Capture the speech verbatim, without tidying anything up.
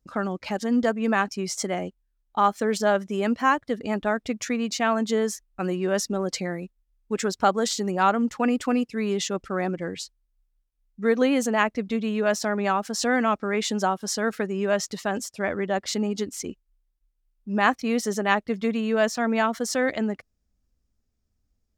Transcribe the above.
Colonel Kevin W. Matthews today, authors of The Impact of Antarctic Treaty Challenges on the U S Military, which was published in the autumn twenty twenty-three issue of Parameters. Gridley is an active duty U S Army officer and operations officer for the U S Defense Threat Reduction Agency. Matthews is an active duty U S Army officer in the